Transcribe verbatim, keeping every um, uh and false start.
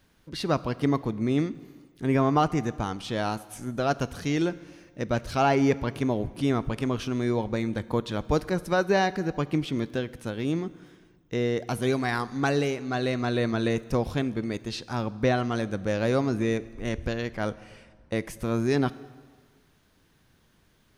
שבפרקים הקודמים, אני גם אמרתי את זה פעם, שהסדרה תתחיל, בהתחלה יהיה פרקים ארוכים, הפרקים הראשונים היו ארבעים דקות של הפודקאסט, ואז זה היה כזה פרקים שהם יותר קצרים, אז היום היה מלא מלא מלא מלא תוכן, באמת יש הרבה על מה לדבר היום, אז יהיה פרק על אקסטרזי,